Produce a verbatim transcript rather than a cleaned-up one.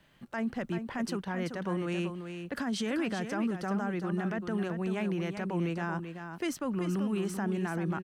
တိုင်းဖက်ပြီးဖမ်းချုပ်ထားတဲ့တပ်ပုံတွေတခါရဲတွေကကျောင်းသူကျောင်းသားတွေကိုနံပါတ်တုံးနဲ့ဝင်ရိုက်နေတဲ့တပ်ပုံတွေက Facebook လိုလူမှုရေးစာမျက်နှာတွေမှာ